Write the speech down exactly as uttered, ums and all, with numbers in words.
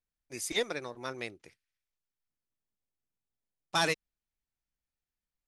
Diciembre normalmente.